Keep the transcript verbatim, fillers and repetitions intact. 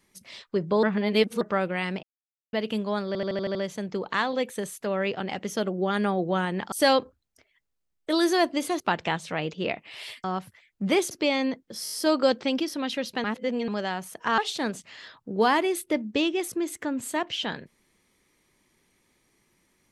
with both alternative program. Everybody can go and listen to Alex's story on episode one oh one. So, Elizabeth, this is podcast right here. Of this has been so good. Thank you so much for spending time with us. Uh, questions. What is the biggest misconception